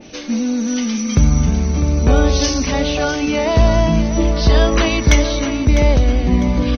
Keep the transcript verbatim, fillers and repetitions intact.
我睁开双眼。